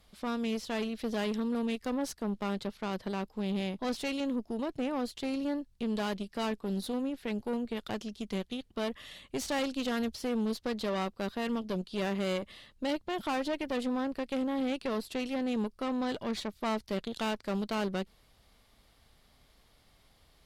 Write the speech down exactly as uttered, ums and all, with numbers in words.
में इसराइली फिजाई हमलों में कम अज कम पाँच अफराद हलाक हुए हैं। ऑस्ट्रेलियन हुकूमत ने ऑस्ट्रेलियन इमदादी कारकुन जोमी फ्रेंकोम के कत्ल की तहकीक पर इसराइल की जानिब से मुस्बत जवाब का खैर मकदम किया है। महकमा खारजा के तर्जुमान का कहना है कि ऑस्ट्रेलिया ने मुकम्मल और शफाफ तहकीकात का मुतालबा